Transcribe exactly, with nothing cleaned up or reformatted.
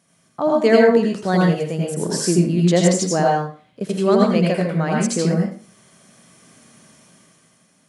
Oh, there will be plenty of things that will suit you just as well, if you only make up your minds to it.